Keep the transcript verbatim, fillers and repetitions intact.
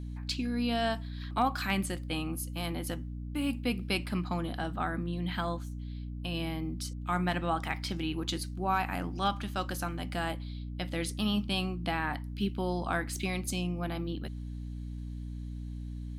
bacteria, all kinds of things, and is a big, big, big component of our immune health and our metabolic activity, which is why I love to focus on the gut. If there's anything that people are experiencing when I meet with